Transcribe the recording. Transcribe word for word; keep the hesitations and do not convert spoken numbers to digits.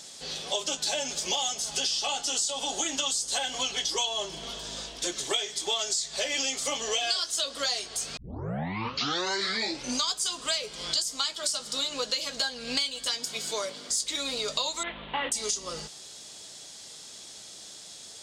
Of the tenth month, the shutters of a Windows ten will be drawn. The great ones hailing from red. Not so great. Not so great. Just Microsoft doing what they have done many times before, screwing you over as usual.